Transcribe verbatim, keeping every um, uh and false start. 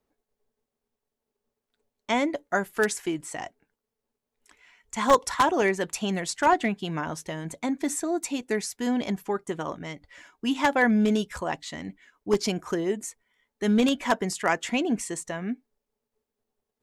And our first food set. To help toddlers obtain their straw drinking milestones and facilitate their spoon and fork development, we have our mini collection, which includes the mini cup and straw training system,